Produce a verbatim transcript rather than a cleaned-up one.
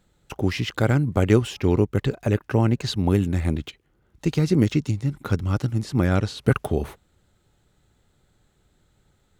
کوشش کران بڑیو سٹورو پیٹھٕ الیکٹرانکس مٔلۍ نہ ہینٕچ تکیاز مےٚ چھ تہنٛدین خدماتن ہٕنٛدس معیارس پیٹھ خوف۔